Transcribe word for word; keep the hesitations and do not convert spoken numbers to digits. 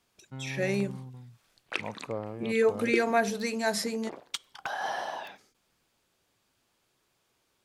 cheio. Hum, ok, E eu ok. queria uma ajudinha assim